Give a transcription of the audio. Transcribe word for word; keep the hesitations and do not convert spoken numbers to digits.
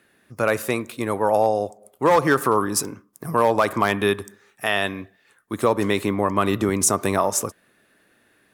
But I think, you know, we're all we're all here for a reason, and we're all like-minded, and we could all be making more money doing something else.